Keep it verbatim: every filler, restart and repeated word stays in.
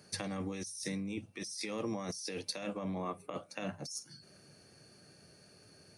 تنوع سنی بسیار مؤثرتر و موفقتر هستند.